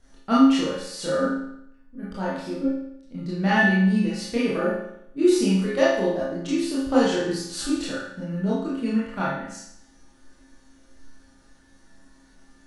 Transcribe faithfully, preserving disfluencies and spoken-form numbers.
"Unctuous, sir," replied Cupid, "in demanding me this favor, you seem forgetful that the juice of pleasure is sweeter than the milk of human kindness."